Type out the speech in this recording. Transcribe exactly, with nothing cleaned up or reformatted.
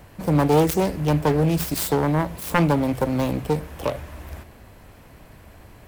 Nel malese gli antagonisti sono, fondamentalmente, tre.